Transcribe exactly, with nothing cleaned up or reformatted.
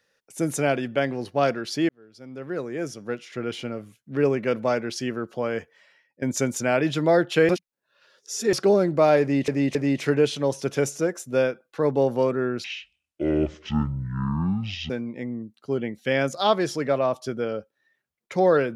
Cincinnati Bengals wide receivers, and there really is a rich tradition of really good wide receiver play in Cincinnati. Ja'Marr Chase is going by the, the, the traditional statistics that Pro Bowl voters often use, and including fans. Obviously got off to the torrid